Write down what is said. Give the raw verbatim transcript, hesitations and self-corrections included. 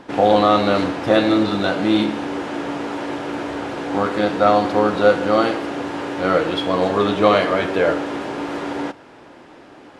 pulling on them tendons and that meat, working it down towards that joint. There, I just went over the joint right there.